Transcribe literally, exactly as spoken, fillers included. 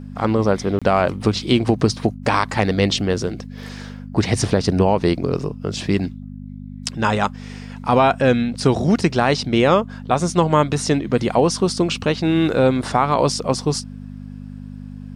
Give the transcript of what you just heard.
anderes, als wenn du da wirklich irgendwo bist, wo gar keine Menschen mehr sind. Gut, hättest du vielleicht in Norwegen oder so, in Schweden. Naja, aber ähm, zur Route gleich mehr. Lass uns noch mal ein bisschen über die Ausrüstung sprechen. Ähm, Fahrerausrüstung.